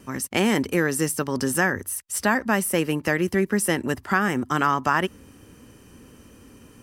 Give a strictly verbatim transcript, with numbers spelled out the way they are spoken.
and irresistible desserts. Start by saving thirty-three percent with Prime on all body...